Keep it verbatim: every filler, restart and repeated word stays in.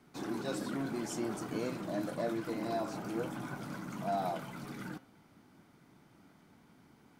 So we just threw these seeds in and everything else here. Uh,